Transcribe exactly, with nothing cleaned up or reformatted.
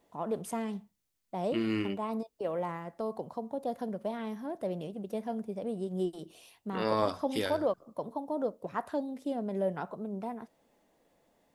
có điểm sai. Đấy, thành Ừ. ra như kiểu là tôi cũng không có chơi thân được với ai hết, tại vì nếu như bị chơi thân thì sẽ bị dị nghị, mà cũng Ờ, không có dạ. được cũng không có được quá thân khi mà mình lời nói của mình ra nó